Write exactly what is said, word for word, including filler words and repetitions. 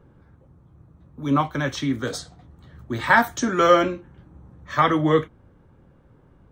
we're not going to achieve this. We have to learn how to work